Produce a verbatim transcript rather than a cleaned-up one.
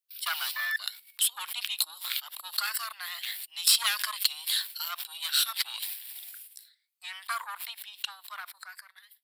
चला जाएगा। उस ओ टी पी को आपको क्या करना है, नीचे आकर के आप यहाँ पे इंटर ओ टी पी के ऊपर आपको क्या करना है,